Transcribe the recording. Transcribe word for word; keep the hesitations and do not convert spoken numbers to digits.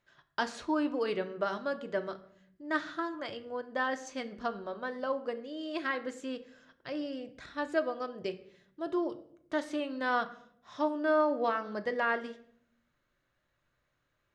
ꯑꯁꯣꯏꯕ ꯑꯣꯏꯔꯝꯕ ꯑꯃꯒꯤꯗꯃꯛ ꯅꯍꯥꯛꯅ ꯑꯩꯉꯣꯟꯗ ꯁꯦꯟꯐꯝ ꯑꯃ ꯂꯧꯒꯅꯤ ꯍꯥꯏꯕꯁꯤ ꯑꯩ ꯊꯥꯖꯕ ꯉꯝꯗꯦ꯫ ꯃꯗꯨ ꯇꯁꯦꯡꯅ ꯍꯧꯅ ꯋꯥꯡꯃꯗ ꯂꯥꯜꯂꯤ꯫